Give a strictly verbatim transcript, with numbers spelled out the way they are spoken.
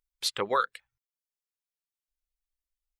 to work.